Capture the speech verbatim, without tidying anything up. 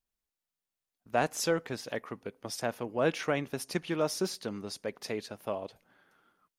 That circus acrobat must have a well-trained vestibular system, the spectator thought.